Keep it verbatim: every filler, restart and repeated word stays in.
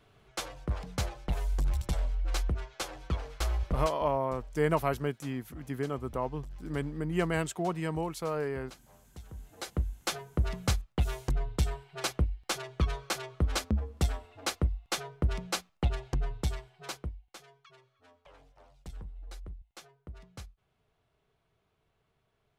Og, og det ender faktisk med, at de, de vinder The Double. Men, men i og med, at han scorer de her mål, så... Øh,